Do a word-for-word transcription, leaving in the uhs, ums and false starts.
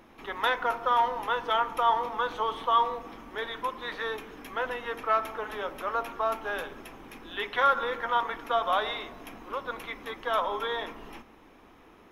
कि मैं करता हूँ, मैं जानता हूँ, मैं सोचता हूँ, मेरी बुद्धि से मैंने ये प्राप्त कर लिया। गलत बात है। लिखा लेख ना मिटता भाई, रुदन कीते क्या होवे।